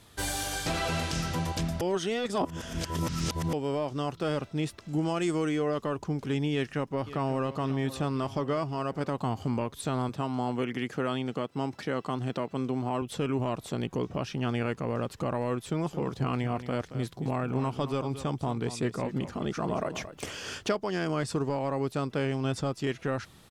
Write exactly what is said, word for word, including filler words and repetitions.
Նարտահերթ նիստ գումարի, որի օրակարգում կլինի Երկրապահ-կանորական միության նախագահ, հանրապետական խմբակցության անդամ Մանվել Գրիգորյանի նկատմամբ քրեական հետապնդում հարուցելու հարցը Նիկոլ Փաշինյանի ղեկավարած կառավարությունը խորհրդարանի արտահերթ նիստ գումարելու նախաձեռնությամբ հանդես եկավ մի քանի ժամ առաջ։ Ճապոնիայում այսօր վաղ առավոտյան տեղի ունեցած երկրաշարժ